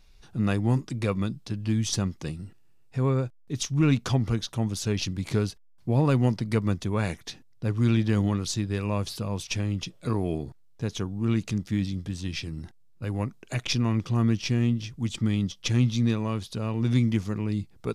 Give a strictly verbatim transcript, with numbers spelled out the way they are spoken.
and they want the government to do something. However, it's really complex conversation because while they want the government to act, they really don't want to see their lifestyles change at all. That's a really confusing position. They want action on climate change, which means changing their lifestyle, living differently, but